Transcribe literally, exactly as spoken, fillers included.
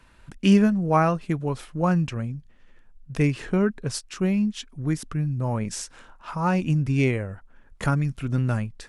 Even while he was wondering, they heard a strange whispering noise high in the air, coming through the night.